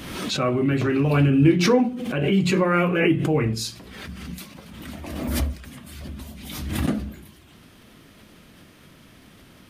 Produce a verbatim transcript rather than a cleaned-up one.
So we're measuring line and neutral at each of our outlet points.